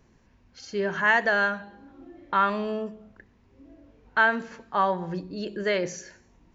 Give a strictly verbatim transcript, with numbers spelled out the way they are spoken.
She had an enough of this.